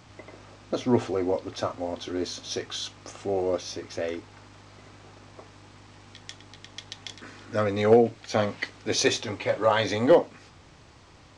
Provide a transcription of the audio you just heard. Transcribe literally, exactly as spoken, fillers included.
That's roughly what the tap motor is, six four, six eight. Now in the old tank the system kept rising up,